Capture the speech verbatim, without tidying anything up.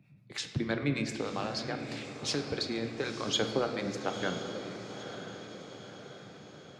Ex primer ministro de Malasia, es el presidente del Consejo de Administración.